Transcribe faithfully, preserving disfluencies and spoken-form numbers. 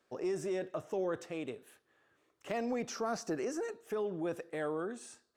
Is it authoritative? Can we trust it? Isn't it filled with errors?